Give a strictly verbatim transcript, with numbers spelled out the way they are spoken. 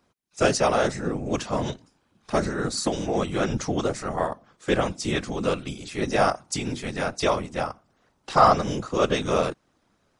再下来是吴承，他是宋末元初的时候非常杰出的理学家、经学家、教育家。他能和这个